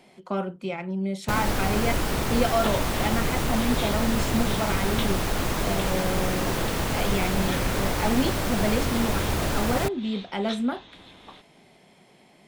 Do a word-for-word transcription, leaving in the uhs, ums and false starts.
قرض، يعني مش عارفة هي هي آراء، أنا حاسة إن أنت لو مش مُجبر عليه آآ يعني أوي، فبلاش منّه أحسن، أولًا بيبقى لازمك